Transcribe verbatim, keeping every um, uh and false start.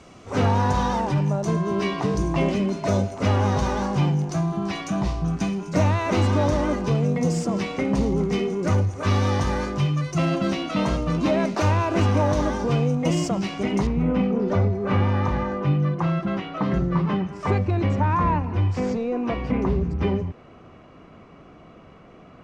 Cry, my little baby, don't cry. Daddy's gonna bring you something good. Don't cry. Yeah, Daddy's gonna bring you something real good. Sick and tired seeing my kids go.